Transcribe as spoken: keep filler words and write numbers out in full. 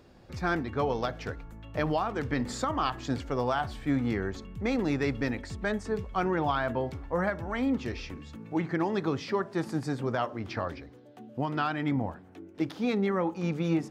Time to go electric. And while there have been some options for the last few years, mainly they've been expensive, unreliable, or have range issues where you can only go short distances without recharging. Well, not anymore. The Kia Niro E V is